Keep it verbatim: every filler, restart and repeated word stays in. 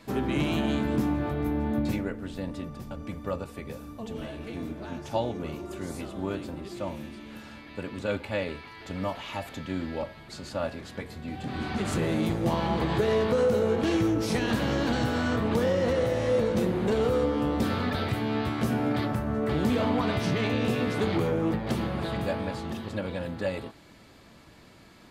He represented a big brother figure to me who, who told me through his words and his songs that it was okay to not have to do what society expected you to do. They say you want a revolution, well, you know, we all want to change the world. I think that message is never going to date.